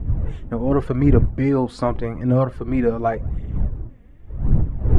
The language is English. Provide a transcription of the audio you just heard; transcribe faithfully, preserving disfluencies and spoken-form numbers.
in order for me to build something, in order for me to like